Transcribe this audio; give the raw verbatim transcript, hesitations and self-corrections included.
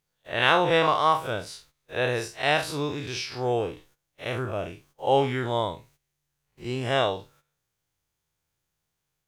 an Alabama offense that has absolutely destroyed everybody all year long, being held